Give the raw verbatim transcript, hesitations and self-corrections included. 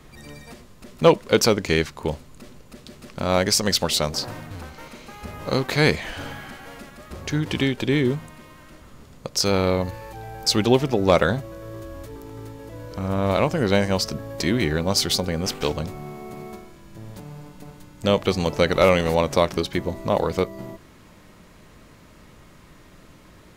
Nope, outside the cave. Cool. Uh, I guess that makes more sense. Okay. Do do do do do. Let's uh. So we delivered the letter. Uh, I don't think there's anything else to do here, unless there's something in this building. Nope, doesn't look like it. I don't even want to talk to those people. Not worth it.